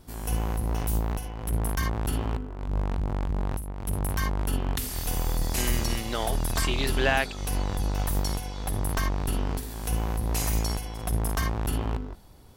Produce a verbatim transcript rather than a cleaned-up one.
Mm, no, Sirius Black.